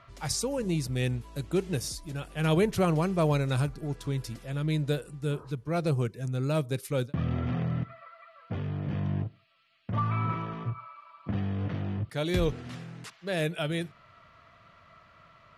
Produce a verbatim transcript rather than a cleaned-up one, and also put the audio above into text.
I saw in these men a goodness, you know, and I went around one by one and I hugged all twenty. And I mean, the, the, the brotherhood and the love that flowed. Khalil, man, I mean,